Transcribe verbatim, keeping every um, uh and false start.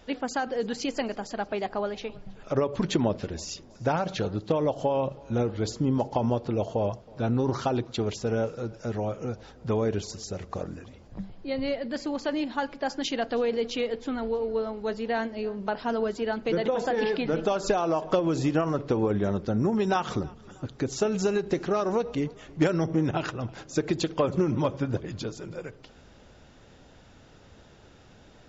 فساد دوسیه څنګه تاسو را پیدا کولای شي؟ راپور چې ماته رسي د هر چا د تعلقه ل رسمي مقامات لخوا د نور خلک چې ورسره د وایرس سره کار لري. یعنی د اوسنی حال کې تاسو نشی راته ویل چې څونه وزیران برحاله وزیران پیدا لري فساد تشکیل دي. د تاسو علاقه وزیران ته ویل ته نو مې ناخلم که سلسله تکرار وکي بیا نو مې ناخلم ځکه چې قانون ماته د اجازه نه راکړي.